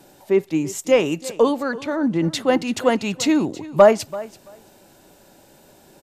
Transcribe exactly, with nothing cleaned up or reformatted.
fifty states overturned in twenty twenty-two. Vice